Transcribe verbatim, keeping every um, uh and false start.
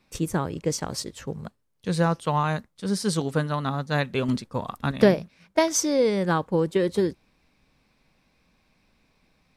提早一个小时出门，就是要抓就是四十五分钟然后再利用几口啊。对，但是老婆就就